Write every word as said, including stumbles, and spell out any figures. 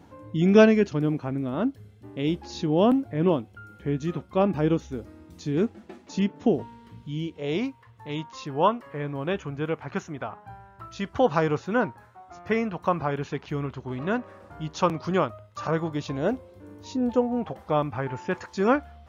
인간에게 전염 가능한 에이치 원 엔 원 돼지 독감 바이러스, 즉 지 포 이 에이 에이치 원 엔 원의 존재를 밝혔습니다. 지 포 바이러스는 스페인 독감 바이러스의 기원을 두고 있는 이천구 년 잘 알고 계시는 신종 독감 바이러스의 특징을